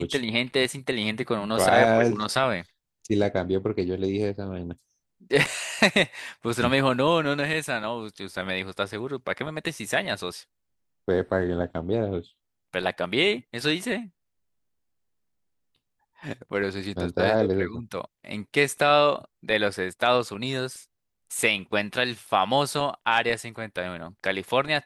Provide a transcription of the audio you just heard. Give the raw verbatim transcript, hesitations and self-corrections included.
Inteligente es inteligente cuando uno sabe, porque ¿Cuál? uno sabe. Si la cambió porque yo le dije esa vaina. Pues usted no me dijo, no, no, no es esa, no. Usted, usted me dijo, ¿está seguro? ¿Para qué me metes cizaña, socio? Fue para que la cambiara, socio. Pues la cambié, eso dice. Por eso, si Entonces, entonces le dale, socio. pregunto, ¿en qué estado de los Estados Unidos se encuentra el famoso Área cincuenta y uno? ¿California,